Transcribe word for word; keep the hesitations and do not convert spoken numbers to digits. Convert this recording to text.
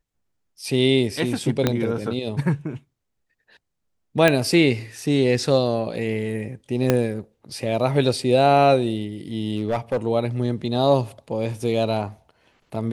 Sí, sí, Eso sí es súper peligroso. entretenido. Bueno, sí, sí, eso eh, tiene, si agarrás velocidad y, y vas por lugares muy empinados, podés llegar a también